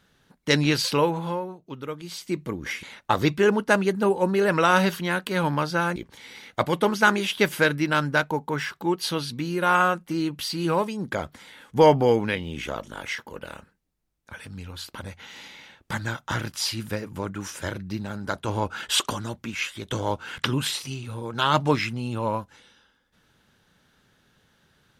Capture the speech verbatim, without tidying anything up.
Ten je slouhou u drogisty průší a vypil mu tam jednou omylem láhev nějakého mazání. A potom znám ještě Ferdinanda Kokošku, co sbírá ty psí hovínka. V obou není žádná škoda. Ale milost, pane, pana arcivévodu Ferdinanda, toho z Konopiště, toho tlustýho, nábožnýho.